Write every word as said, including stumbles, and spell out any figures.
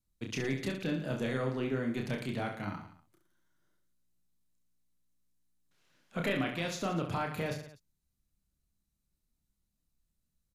with Jerry Tipton of the Herald Leader and Kentucky dot com. Okay, my guest on the podcast